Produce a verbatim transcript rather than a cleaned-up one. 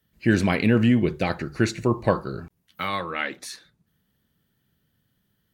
Here's my interview with Doctor Christopher Parker. All right.